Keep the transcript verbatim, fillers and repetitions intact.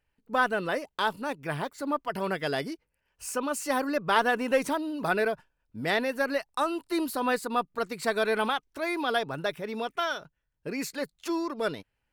उत्पादनलाई आफ्ना ग्राहकसम्म पठाउनका लागि समस्याहरूले बाधा दिँदैछन् भनेर म्यानेजरले अन्तिम समयसम्म प्रतीक्षा गरेर मात्रै मलाई भन्दाखेरि म त रिसले चुर बनेँ।